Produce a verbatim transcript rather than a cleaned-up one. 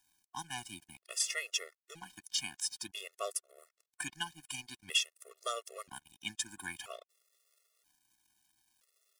On that evening, a stranger who might have chanced to be in Baltimore could not have gained admission for love or money into the great hall.